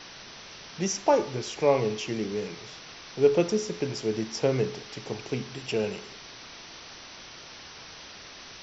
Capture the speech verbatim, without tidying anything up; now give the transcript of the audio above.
Despite the strong and chilly winds, the participants were determined to complete the journey.